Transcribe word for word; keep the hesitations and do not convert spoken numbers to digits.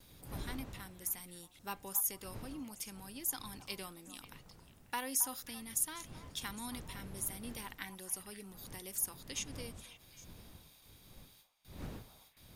کهن پنبه‌زنی و با صداهای متمایز آن ادامه می‌یابد. برای ساخت این اثر کمان پنبه‌زنی در اندازه‌های مختلف ساخته شده